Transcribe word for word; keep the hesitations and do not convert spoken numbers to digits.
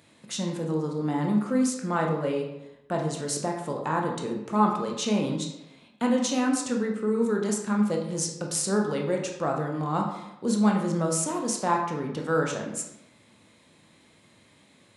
Affection for the little man increased mightily, but his respectful attitude promptly changed, and a chance to reprove or discomfit his absurdly rich brother-in-law was one of his most satisfactory diversions.